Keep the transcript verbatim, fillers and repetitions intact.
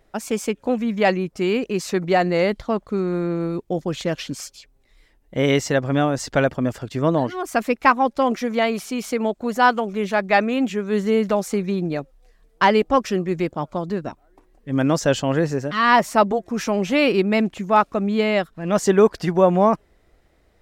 C'est cette convivialité et ce bien-être qu'on recherche ici. Et c'est la première, c'est pas la première fois que tu vendanges? Non, ça fait quarante ans que je viens ici, c'est mon cousin, donc déjà gamine, je venais dans ses vignes. À l'époque, je ne buvais pas encore de vin. Et maintenant, ça a changé, c'est ça? Ah, ça a beaucoup changé, et même, tu vois, comme hier... Maintenant, c'est l'eau que tu bois moins.